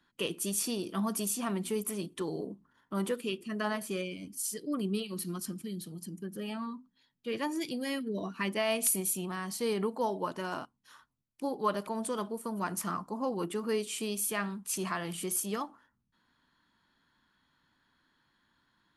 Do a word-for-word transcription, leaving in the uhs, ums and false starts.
给机器，然后机器他们就会自己读，然后就可以看到那些食物里面有什么成分，有什么成分这样哦。对，但是因为我还在实习嘛，所以如果我的不我的工作的部分完成了过后，我就会去向其他人学习哦。